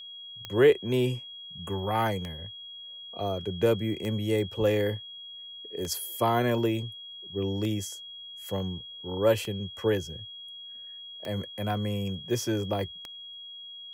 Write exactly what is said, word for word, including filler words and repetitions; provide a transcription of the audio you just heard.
Brittney Griner, uh, the W N B A player, is finally released from Russian prison. And, and I mean, this is like